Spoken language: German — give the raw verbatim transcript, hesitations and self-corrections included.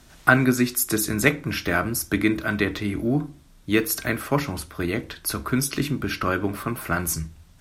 Angesichts des Insektensterbens beginnt an der T U jetzt ein Forschungsprojekt zur künstlichen Bestäubung von Pflanzen.